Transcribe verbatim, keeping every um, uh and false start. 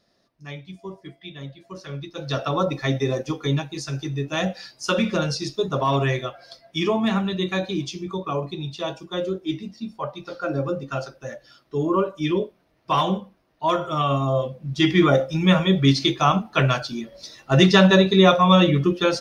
चौरानवे पचास, चौरानवे सत्तर तक जाता हुआ दिखाई दे रहा है, जो कहीं ना कहीं संकेत देता है सभी करेंसीज पे दबाव रहेगा। यूरो में हमने देखा कि इचिबिको क्लाउड के नीचे आ चुका है, जो तिरासी चालीस तक का लेवल दिखा सकता है। तो ओवरऑल यूरो, पाउंड और जेपीवाई, इनमें हमें बेच के काम करना चाहिए। अधिक जानकारी के लिए आप हमारा यूट्यूब चैनल